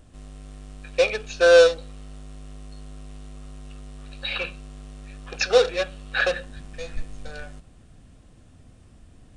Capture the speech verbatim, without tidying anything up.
I think it's uh, it's good, yeah.